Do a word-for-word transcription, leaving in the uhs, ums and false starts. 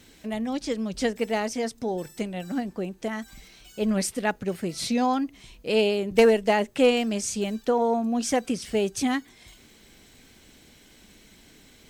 Buenas noches, muchas gracias por tenernos en cuenta en nuestra profesión. Eh, de verdad que me siento muy satisfecha